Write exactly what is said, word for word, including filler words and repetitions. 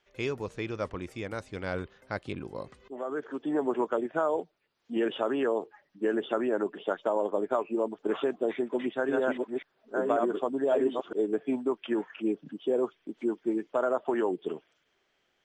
é o voceiro da Policía Nacional aquí en Lugo. Unha vez que o tiñamos localizado, e el sabía, e eles sabían que xa estaba localizado, que íbamos presentes en comisaría, en varios familiares, eh, dicindo que o que fixeron, que o que disparara foi outro.